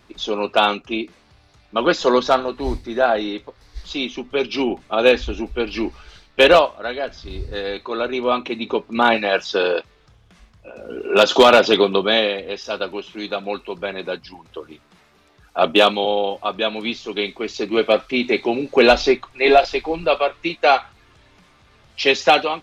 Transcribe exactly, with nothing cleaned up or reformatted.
sono tanti, ma questo lo sanno tutti, dai, sì, su per giù, adesso su per giù, però ragazzi, eh, con l'arrivo anche di Cop Miners, eh, la squadra secondo me è stata costruita molto bene da Giuntoli. Abbiamo, abbiamo visto che in queste due partite, comunque la sec- nella seconda partita c'è stato anche